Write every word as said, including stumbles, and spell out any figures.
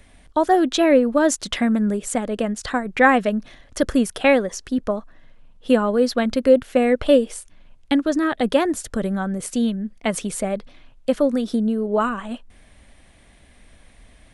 Although Jerry was determinedly set against hard driving to please careless people, he always went a good fair pace, and was not against putting on the steam, as he said, if only he knew why.